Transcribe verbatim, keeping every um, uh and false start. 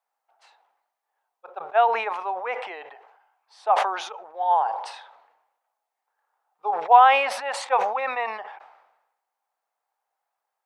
but the belly of the wicked suffers want. The wisest of women